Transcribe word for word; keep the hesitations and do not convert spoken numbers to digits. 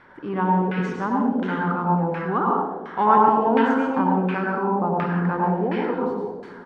ایران میں اسلام ناکامیاب ہوا اور انہوں سے امریکہ کو بم دھمکا دیا تو